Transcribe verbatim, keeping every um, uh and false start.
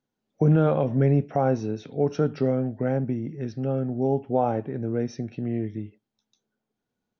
Winner of many prizes, Autodrome Granby is known worldwide in the racing community.